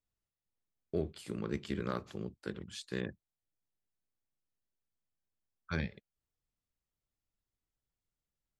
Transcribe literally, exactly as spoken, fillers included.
大きくもできるなと思ったりもして、はい。